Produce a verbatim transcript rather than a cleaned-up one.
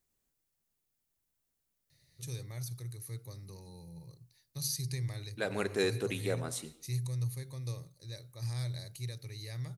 ocho de marzo creo que fue cuando, no sé si estoy mal de, La de muerte de recordar con ello, Toriyama, sí. sí es cuando fue cuando, la- ajá, la Akira Toriyama